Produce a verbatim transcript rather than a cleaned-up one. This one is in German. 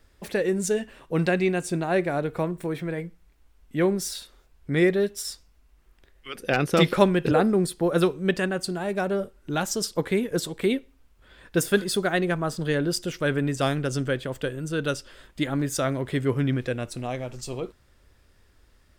auf der Insel und dann die Nationalgarde kommt, wo ich mir denke, Jungs, Mädels, wird's ernsthaft? Die kommen mit Landungsboot, also mit der Nationalgarde, lass es, okay, ist okay. Das finde ich sogar einigermaßen realistisch, weil wenn die sagen, da sind welche auf der Insel, dass die Amis sagen, okay, wir holen die mit der Nationalgarde zurück.